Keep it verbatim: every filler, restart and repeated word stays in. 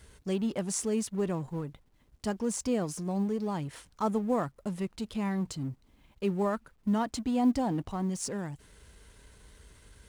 Lady Eversley's Widowhood, Douglas Dale's Lonely Life, are the work of Victor Carrington, a work not to be undone upon this earth.